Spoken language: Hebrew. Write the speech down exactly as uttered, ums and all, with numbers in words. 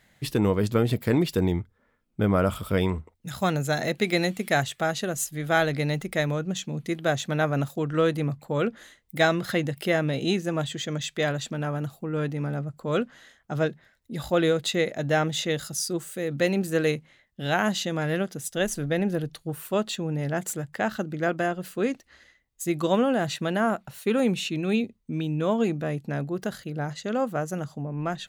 השתנו, אבל יש דברים שכן משתנים במהלך החיים. נכון, אז האפיגנטיקה, ההשפעה של הסביבה על הגנטיקה היא מאוד משמעותית בהשמנה, ואנחנו עוד לא יודעים הכל. גם חיידקי המעי זה משהו שמשפיע על השמנה, ואנחנו לא יודעים עליו הכל. אבל יכול להיות שאדם שחשוף, בין אם זה לרעש שמעלה לו את הסטרס, ובין אם זה לתרופות שהוא נאלץ לקחת בגלל בעיה רפואית, זה יגרום לו להשמנה אפילו עם שינוי מינורי בהתנהגות אכילה שלו, ואז אנחנו ממש